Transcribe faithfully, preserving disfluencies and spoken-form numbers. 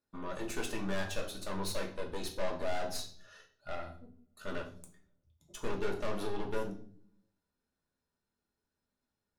uh, interesting matchups. It's almost like the baseball gods uh, kind of twiddled their thumbs a little bit.